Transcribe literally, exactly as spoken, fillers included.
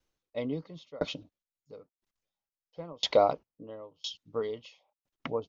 A new construction, the Penobscot Narrows Bridge, was